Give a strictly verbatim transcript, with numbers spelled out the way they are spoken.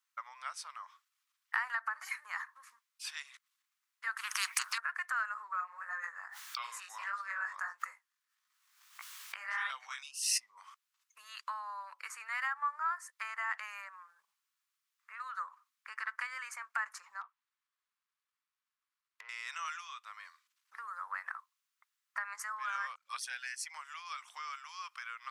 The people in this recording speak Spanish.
¿Among Us o no? Ah, en la pandemia. Sí. Yo creo que, yo creo que todos lo jugamos, la verdad. Todos sí, sí, lo jugué bastante. Era, era buenísimo. Y, o, si no era Among Us, era eh, Ludo, que creo que a ella le dicen parches, ¿no? Eh, no, Ludo también. Ludo, bueno. También se jugaba. Pero, o sea, le decimos Ludo al juego Ludo, pero no